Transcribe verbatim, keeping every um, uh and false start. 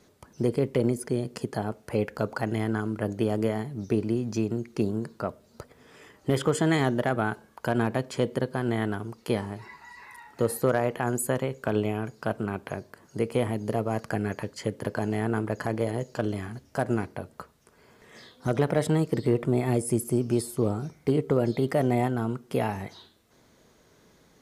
देखिए टेनिस के खिताब फेड कप का नया नाम रख दिया गया है Billie Jean King cup. Next question है हैदराबाद कर्नाटक क्षेत्र का नया नाम क्या है। दोस्तों राइट आंसर है कल्याण कर्नाटक। देखिए हैदराबाद कर्नाटक क्षेत्र का नया नाम रखा गया है कल्याण कर्नाटक। अगला प्रश्न है क्रिकेट में आईसीसी विश्व टी ट्वेंटी का नया नाम क्या है।